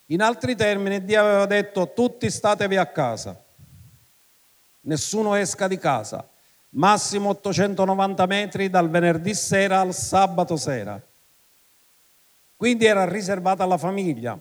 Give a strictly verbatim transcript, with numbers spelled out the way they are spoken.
In altri termini, Dio aveva detto: tutti statevi a casa, nessuno esca di casa, massimo ottocentonovanta metri dal venerdì sera al sabato sera. Quindi era riservata alla famiglia.